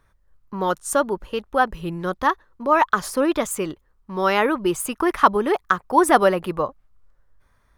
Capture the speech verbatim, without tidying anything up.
মৎস্য বুফেত পোৱা ভিন্নতা বৰ আচৰিত আছিল! মই আৰু বেছিকৈ খাবলৈ আকৌ যাব লাগিব।